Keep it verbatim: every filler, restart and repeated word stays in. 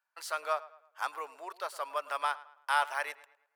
सँग हाम्रो मूर्त सम्बन्धमा आधारित